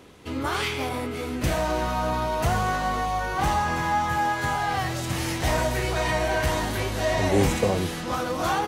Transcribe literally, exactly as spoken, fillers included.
My hand in yours. Everywhere, everything.